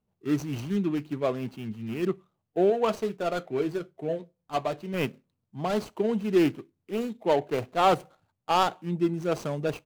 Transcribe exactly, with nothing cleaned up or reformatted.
exigindo o equivalente em dinheiro, ou aceitar a coisa com abatimento, mas com direito, em qualquer caso, à indenização das